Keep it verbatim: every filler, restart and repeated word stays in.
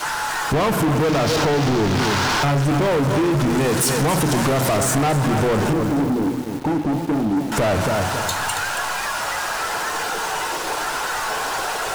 One footballer scored goal. As the ball gained the net, one photographer snapped the ball. Time.